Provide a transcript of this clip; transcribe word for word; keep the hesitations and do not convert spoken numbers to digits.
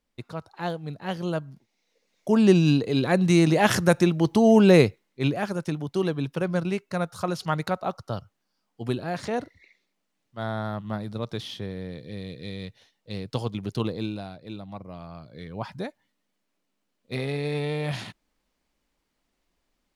نقاط من اغلب كل الانديه اللي اخذت البطوله اللي اخذت البطوله بالبريمير ليج كانت تخلص مع نقاط اكتر، وبالاخر ما ما قدرتش تاخذ البطوله الا الا مره واحده.